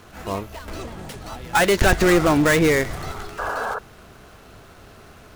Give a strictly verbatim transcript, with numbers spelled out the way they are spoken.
I just got three of them right here.